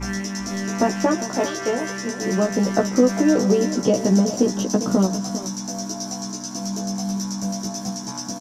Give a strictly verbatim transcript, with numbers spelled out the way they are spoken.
But some question if it was an appropriate way to get the message across.